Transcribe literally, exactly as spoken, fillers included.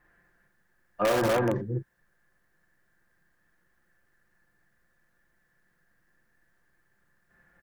اه اه مظبوط.